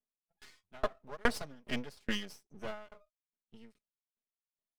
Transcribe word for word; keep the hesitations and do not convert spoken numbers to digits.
Now, what are some industries that you've